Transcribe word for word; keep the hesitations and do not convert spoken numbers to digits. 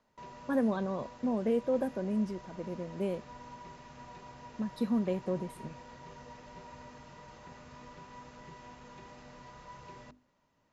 まあでもあの、もう冷凍だと年中食べれるんで、まあ基本冷凍ですね。